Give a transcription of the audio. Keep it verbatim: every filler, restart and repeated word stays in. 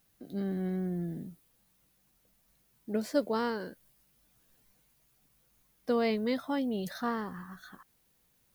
อืมรู้สึกว่าตัวเองไม่ค่อยมีค่าค่ะ